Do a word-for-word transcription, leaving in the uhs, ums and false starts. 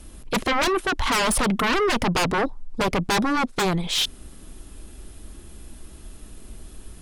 If the wonderful palace had grown like a bubble, like a bubble it vanished.